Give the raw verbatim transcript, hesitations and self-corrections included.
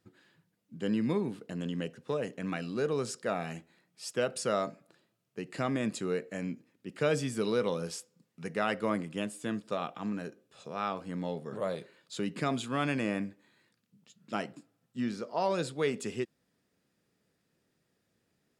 then you move, and then you make the play. And my littlest guy steps up, they come into it, and because he's the littlest, the guy going against him thought, I'm going to plow him over. Right. So he comes running in, like, uses all his weight to hit